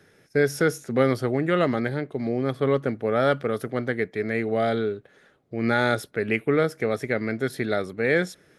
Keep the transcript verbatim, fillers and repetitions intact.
Es, es, bueno, según yo la manejan como una sola temporada, pero hazte cuenta que tiene igual unas películas que básicamente si las ves,